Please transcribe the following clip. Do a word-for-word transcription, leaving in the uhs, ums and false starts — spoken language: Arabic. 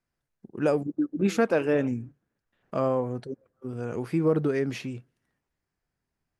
لا، وليه شوية أغاني. اه. وفي برضه امشي.